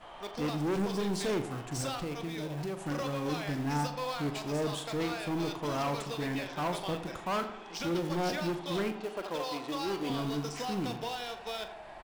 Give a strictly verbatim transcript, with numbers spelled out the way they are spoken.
It would have been safer to have taken a different road than that which led straight from the corral to Granite House, but the cart would have met with great difficulties in moving under the tree.